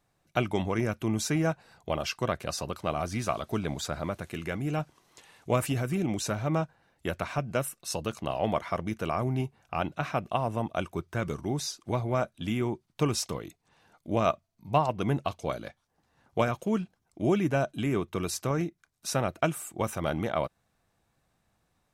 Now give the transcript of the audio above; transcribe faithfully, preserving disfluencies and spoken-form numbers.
الجمهورية التونسية، ونشكرك يا صديقنا العزيز على كل مساهمتك الجميلة. وفي هذه المساهمة يتحدث صديقنا عمر حربيط العوني عن أحد أعظم الكتاب الروس وهو ليو تولستوي وبعض من أقواله، ويقول: ولد ليو تولستوي سنة ألف وثمانمائة